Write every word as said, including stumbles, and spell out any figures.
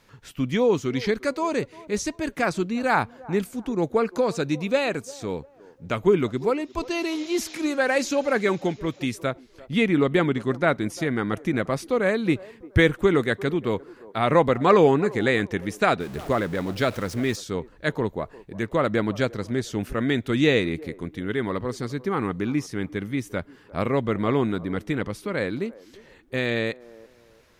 studioso, ricercatore, e se per caso dirà nel futuro qualcosa di diverso da quello che vuole il potere, gli scriverai sopra che è un complottista. Ieri lo abbiamo ricordato insieme a Martina Pastorelli per quello che è accaduto a Robert Malone, che lei ha intervistato e del quale abbiamo già trasmesso, eccolo qua, e del quale abbiamo già trasmesso un frammento ieri e che continueremo la prossima settimana, una bellissima intervista a Robert Malone di Martina Pastorelli. Eh,